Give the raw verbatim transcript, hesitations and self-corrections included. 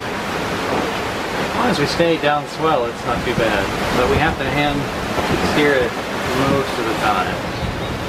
As long as we stay down swell, it's not too bad. But we have to hand steer it most of the time.